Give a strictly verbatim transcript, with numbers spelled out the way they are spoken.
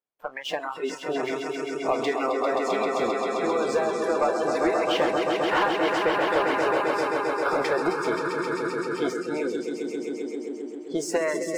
Information of his object of he was asked about his reaction at the experimental results contradicted his theory. He said